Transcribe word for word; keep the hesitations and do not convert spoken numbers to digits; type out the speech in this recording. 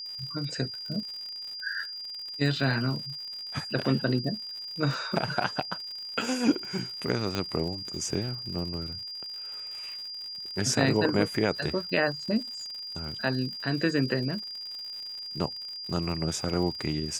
concepto. Es raro. La puntualidad. No. Puedes hacer preguntas, ¿eh? No, no era. Es o sea, algo, es algo, fíjate. ¿Algo que haces al, antes de entrenar? No, no, no, no, es algo que es